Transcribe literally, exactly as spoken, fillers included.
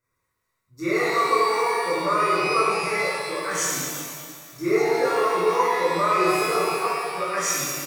jeego ko maayo bonde to ashi jeeɗiɗo bo ko maayo Fulan Fat to ashi